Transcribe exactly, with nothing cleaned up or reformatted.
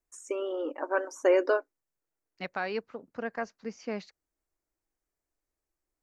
Sim, agora não sei, adoro. Epá, eu por por acaso policiais